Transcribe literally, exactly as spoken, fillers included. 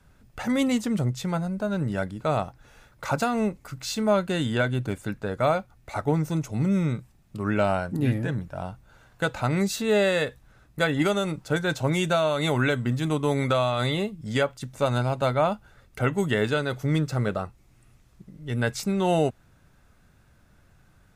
페미니즘 정치만 한다는 이야기가 가장 극심하게 이야기됐을 때가 박원순 조문 논란일 예. 때입니다. 그러니까 당시에 그러니까 이거는 저희들 정의당이 원래 민주노동당이 이합 집산을 하다가 결국 예전에 국민참여당 옛날 친노